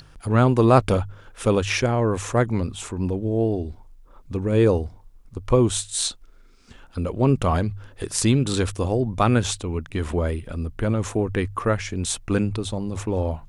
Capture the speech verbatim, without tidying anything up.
Around the latter fell a shower of fragments from the wall, the rail, the posts, and at one time it seemed as if the whole banister would give way and the pianoforte crash in splinters on the floor.